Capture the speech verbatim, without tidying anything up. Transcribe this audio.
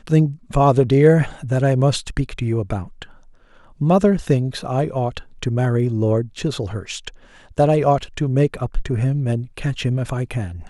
Something, Father dear, that I must speak to you about. Mother thinks I ought to marry Lord Chislehurst, that I ought to make up to him and catch him if I can.